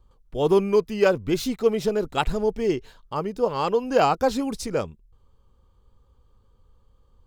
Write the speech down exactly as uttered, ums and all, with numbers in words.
পদোন্নতি আর বেশি কমিশনের কাঠামো পেয়ে আমি তো আনন্দে আকাশে উড়ছিলাম।